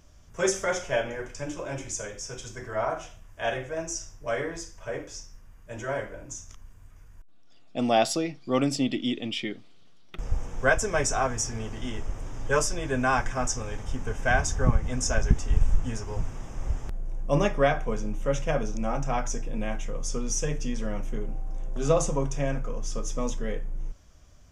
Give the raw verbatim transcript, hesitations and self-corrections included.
Place fresh cab near a potential entry site such as the garage, attic vents, wires, pipes, and dryer vents. And lastly, rodents need to eat and chew. Rats and mice obviously need to eat. They also need to gnaw constantly to keep their fast-growing incisor teeth usable. Unlike rat poison, fresh cabbage is non-toxic and natural, so it is safe to use around food. It is also botanical, so it smells great.